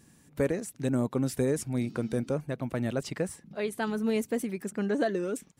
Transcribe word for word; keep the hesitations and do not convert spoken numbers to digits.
Pérez, de nuevo con ustedes, muy contento de acompañar a las chicas. Hoy estamos muy específicos con los saludos.